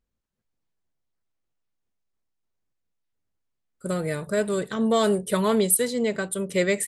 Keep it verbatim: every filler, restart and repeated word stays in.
그러게요. 그래도 한번 경험이 있으시니까 좀 계획